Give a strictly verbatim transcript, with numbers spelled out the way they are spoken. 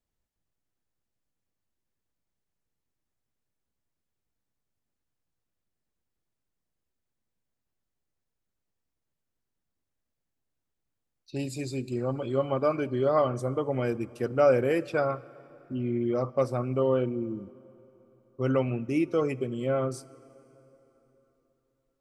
Sí, sí, sí, que iban, iban matando y tú ibas avanzando como desde izquierda a derecha y ibas pasando el, pues, los munditos y tenías